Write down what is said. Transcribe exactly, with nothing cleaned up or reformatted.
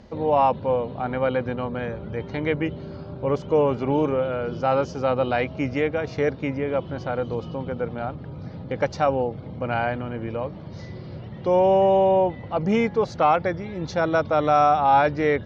वो आप आने वाले दिनों में देखेंगे भी, और उसको ज़रूर ज़्यादा से ज़्यादा लाइक कीजिएगा, शेयर कीजिएगा अपने सारे दोस्तों के दरमियान। एक अच्छा वो बनाया इन्होंने व्लॉग। तो अभी तो स्टार्ट है जी, इंशाअल्लाह ताला आज एक